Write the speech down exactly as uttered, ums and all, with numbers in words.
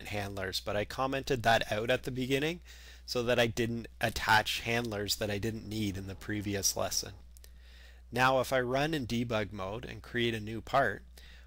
handlers, but I commented that out at the beginning so that I didn't attach handlers that I didn't need in the previous lesson. Now if I run in debug mode and create a new part,